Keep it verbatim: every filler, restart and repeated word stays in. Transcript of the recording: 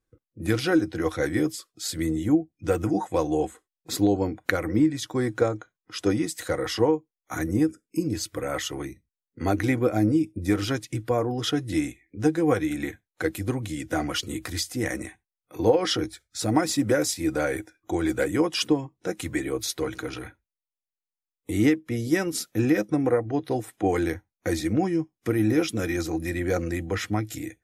Держали трех овец, свинью да двух волов. Словом, кормились кое-как, что есть хорошо, а нет и не спрашивай. Могли бы они держать и пару лошадей, договорили, как и другие тамошние крестьяне. Лошадь сама себя съедает, коли дает что, так и берет столько же. Еппи Йенс летом работал в поле, а зимою прилежно резал деревянные башмаки,